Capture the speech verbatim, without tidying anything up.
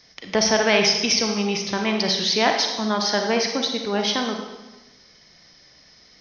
de serveis i subministraments associats on els serveis constitueixen